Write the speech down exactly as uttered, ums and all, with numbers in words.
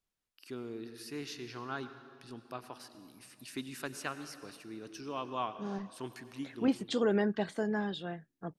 que tu sais, ces gens-là, ils, ils ont pas forcément. Il, il fait du fan service, quoi. Si tu veux, il va toujours avoir ouais. son public. Oui, Donc, c'est toujours le même personnage, ouais. Un